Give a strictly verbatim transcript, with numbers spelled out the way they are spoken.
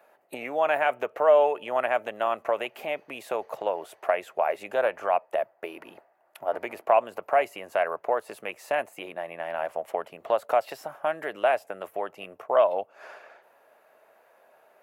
You want to have the pro, you want to have the non-pro. They can't be so close price-wise. You got to drop that baby. Well, the biggest problem is the price. The insider reports this makes sense. The eight hundred ninety-nine dollars iPhone fourteen Plus costs just one hundred dollars less than the fourteen Pro.